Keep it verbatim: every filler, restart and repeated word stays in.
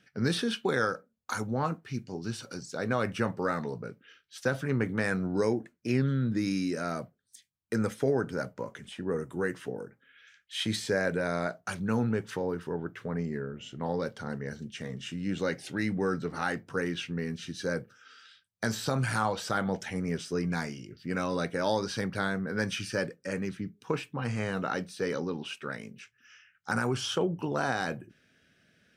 And this is where I want people, this, I know I jump around a little bit. Stephanie McMahon wrote in the, uh, in the foreword to that book, and she wrote a great foreword. She said, uh, I've known Mick Foley for over twenty years, and all that time he hasn't changed. She used like three words of high praise for me, and she said, and somehow simultaneously naive, you know, like all at the same time. And then she said, and if he pushed my hand, I'd say a little strange. And I was so glad